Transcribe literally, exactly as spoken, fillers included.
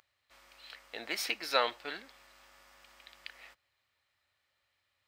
In this example,